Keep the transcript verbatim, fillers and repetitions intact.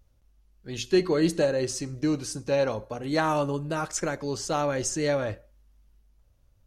Viņš tikko iztērējis simt divdesmit eiro par jaunu naktskrēslu savai sievai.